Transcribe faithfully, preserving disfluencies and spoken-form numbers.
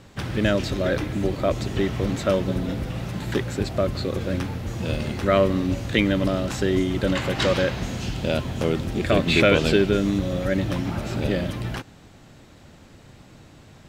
Being able to like walk up to people and tell them fix this bug sort of thing, yeah. rather than ping them on I R C, you don't know if they've got it, yeah. or you can't show it to them or anything. So, yeah. yeah.